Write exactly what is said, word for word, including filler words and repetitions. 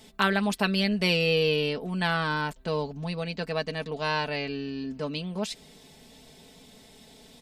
Hablamos también de un acto muy bonito que va a tener lugar el domingo.